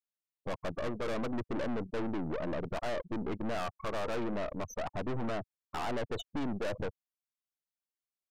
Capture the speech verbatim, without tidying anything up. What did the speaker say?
وقد أصدر مجلس الأمن الدولي الأربعاء بالإجماع قرارين نص أحدهما على تشكيل بعثة